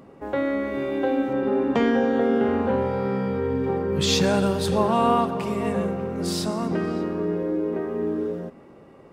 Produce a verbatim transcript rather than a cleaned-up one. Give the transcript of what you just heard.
Shadows walk in the sun.